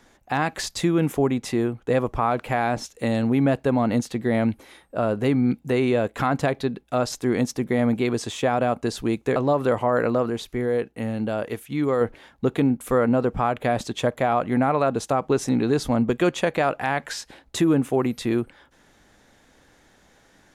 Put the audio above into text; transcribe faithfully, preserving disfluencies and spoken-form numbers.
Acts two and forty-two. They have a podcast, and we met them on Instagram. Uh, they they uh, contacted us through Instagram and gave us a shout out this week. They're, I love their heart. I love their spirit. And uh, if you are looking for another podcast to check out, you're not allowed to stop listening to this one, but go check out Acts two and forty-two.